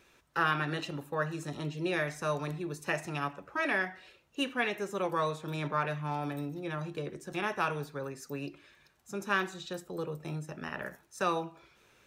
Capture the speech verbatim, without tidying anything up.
Um, I mentioned before he's an engineer, so when he was testing out the printer, he printed this little rose for me and brought it home, and you know, he gave it to me, and I thought it was really sweet. Sometimes it's just the little things that matter. So